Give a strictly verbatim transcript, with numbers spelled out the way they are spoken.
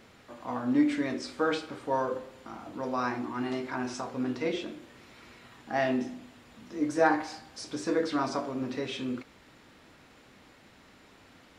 our nutrients first before uh, relying on any kind of supplementation. And the exact specifics around supplementation